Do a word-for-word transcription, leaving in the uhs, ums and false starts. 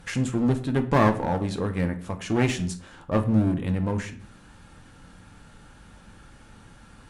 Were lifted above all these organic fluctuations of mood and emotion.